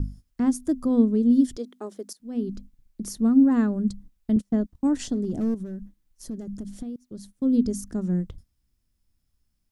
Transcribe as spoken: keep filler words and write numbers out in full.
As the gull relieved it of its weight, it swung round and fell partially over, so that the face was fully discovered.